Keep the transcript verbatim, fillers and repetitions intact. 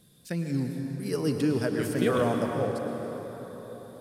Saying you really do have your finger on the pulse.